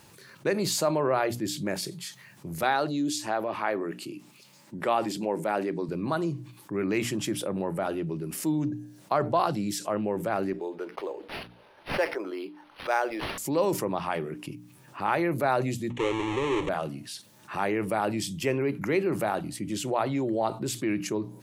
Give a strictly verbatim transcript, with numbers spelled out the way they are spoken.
Let me summarize this message. Values have a hierarchy. God is more valuable than money. Relationships are more valuable than food. Our bodies are more valuable than clothes. Secondly, values flow from a hierarchy. Higher values determine lower values. Higher values generate greater values, which is why you want the spiritual